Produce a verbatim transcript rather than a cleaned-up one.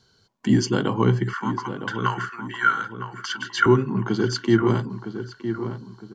Wie es leider häufig vorkommt, laufen wir Institutionen und Gesetzgeber